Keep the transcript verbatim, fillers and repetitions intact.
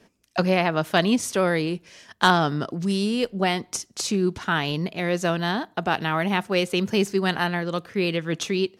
Okay, I have a funny story. Um, we went to Pine, Arizona, about an hour and a half away, same place we went on our little creative retreat